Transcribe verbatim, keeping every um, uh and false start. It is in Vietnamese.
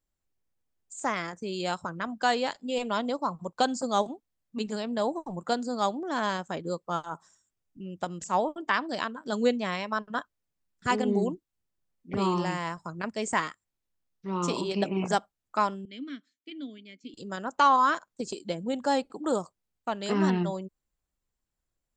Sả thì à, khoảng năm cây á, như em nói nếu khoảng một cân xương ống, bình thường em nấu khoảng một cân xương ống là phải được à, ừ, tầm sáu đến tám người ăn á, là nguyên nhà em ăn đó. Hai cân Ừ, bún thì rồi, là khoảng năm cây sả, rồi, ok chị đập em. dập. Còn nếu mà cái nồi nhà chị mà nó to á thì chị để nguyên cây cũng được, còn nếu mà À, nồi